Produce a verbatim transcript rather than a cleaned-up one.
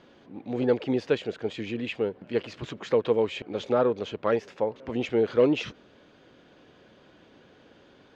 mówi nam, kim jesteśmy, skąd się wzięliśmy, w jaki sposób kształtował się nasz naród, nasze państwo. Powinniśmy chronić